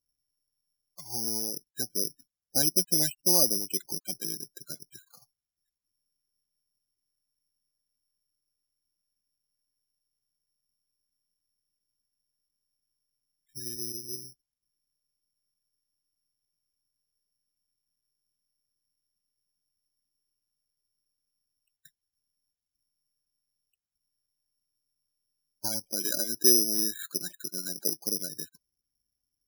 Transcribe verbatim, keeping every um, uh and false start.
ああ、やっぱ、バイトしな人はでも結構食べれるって感じですか？へえ、あ、やっぱりある程度の裕福な人じゃないと怒れないです。